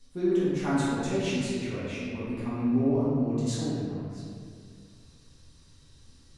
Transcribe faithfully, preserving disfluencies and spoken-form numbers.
Food and transportation situation were becoming more and more disorganised.